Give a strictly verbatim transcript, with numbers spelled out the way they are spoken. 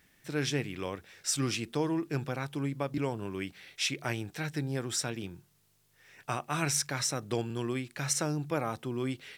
străjerilor, slujitorul împăratului Babilonului, și a intrat în Ierusalim. A ars casa Domnului, casa împăratului